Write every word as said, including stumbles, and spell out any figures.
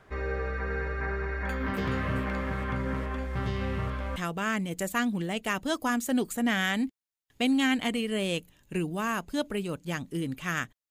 ชาวบ้านเนี่ยจะสร้างหุ่นไล่กาเพื่อความสนุกสนานเป็นงานอดิเรกหรือว่าเพื่อประโยชน์อย่างอื่นค่ะ